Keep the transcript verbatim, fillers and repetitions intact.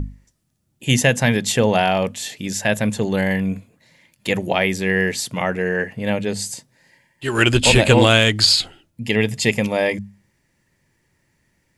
he's had time to chill out. He's had time to learn, get wiser, smarter, you know, just... Get rid of the chicken that, legs. Get rid of the chicken legs.